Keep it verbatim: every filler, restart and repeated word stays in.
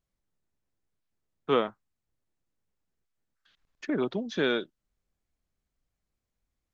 对，这个东西